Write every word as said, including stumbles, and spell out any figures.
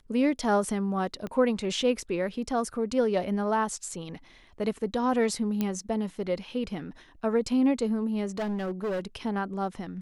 Lear tells him what, according to Shakespeare, he tells Cordelia in the last scene, that if the daughters whom he has benefited hate him, a retainer to whom he has done no good cannot love him.